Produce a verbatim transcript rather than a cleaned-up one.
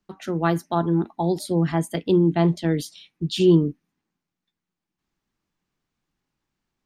Doctor Wisebottom also has the inventor's gene.